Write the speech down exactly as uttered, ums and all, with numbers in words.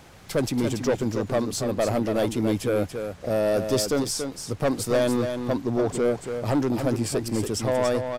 twenty metre drop into the pumps and about one hundred eighty metre uh, distance. The pumps then pump the water one hundred twenty-six metres high.